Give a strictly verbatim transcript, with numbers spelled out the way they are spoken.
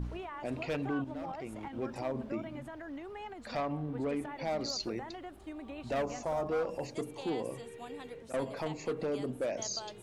and can do nothing without thee. Come, great paraclete, thou Father of the poor, thou Comforter the best,